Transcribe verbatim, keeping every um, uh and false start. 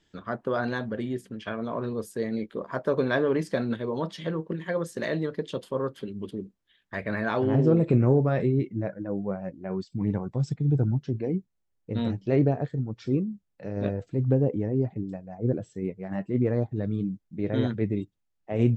حتى بقى هنلعب باريس مش عارف نلعب إيه، بس يعني ك- حتى لو كنا لعبنا باريس كان هيبقى ماتش حلو وكل حاجه، بس العيال دي ما كانتش هتفرط في البطوله يعني، كان انا عايز اقول هيلعبوا. لك ان هو بقى ايه، لا- لو لو اسمه ايه، لو البارسا كسبت الماتش الجاي، انت امم. هتلاقي بقى اخر ماتشين آه فليك بدأ يريح اللعيبه الاساسيه، يعني هتلاقيه بيريح لامين، بيريح امم. بدري، هيدي